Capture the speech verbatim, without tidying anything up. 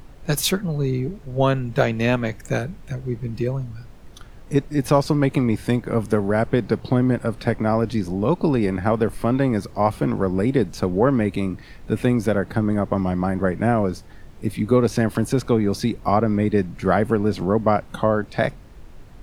That's certainly one dynamic that, that we've been dealing with. It, it's also making me think of the rapid deployment of technologies locally and how their funding is often related to war making. The things that are coming up on my mind right now is if you go to San Francisco, you'll see automated driverless robot car tech